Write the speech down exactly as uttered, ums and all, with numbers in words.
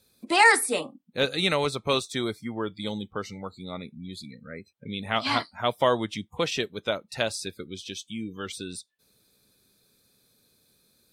Embarrassing. Uh, you know, as opposed to if you were the only person working on it and using it, right? I mean, how, yeah. how how far would you push it without tests if it was just you versus